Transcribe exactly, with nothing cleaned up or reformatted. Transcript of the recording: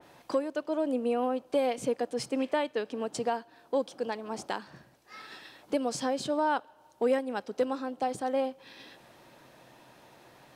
こういうところに身を置いて生活してみたいという気持ちが大きくなりました。でも最初は親にはとても反対され、